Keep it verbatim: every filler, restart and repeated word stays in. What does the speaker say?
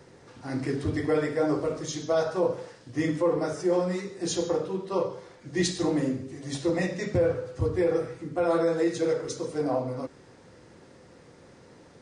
anche tutti quelli che hanno partecipato, di informazioni e soprattutto di strumenti, di strumenti per poter imparare a leggere questo fenomeno.